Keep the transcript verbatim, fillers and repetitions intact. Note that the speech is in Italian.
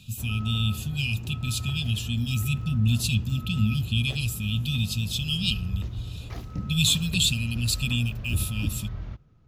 fare dei fumetti per scrivere sui mezzi pubblici al punto uno che i ragazzi dai dodici ai diciannove anni dovessero indossare le mascherine F F